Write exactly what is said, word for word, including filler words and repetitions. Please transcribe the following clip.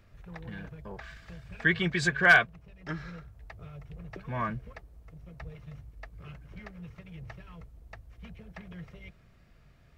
Yeah. Oh, freaking piece of crap. Come on.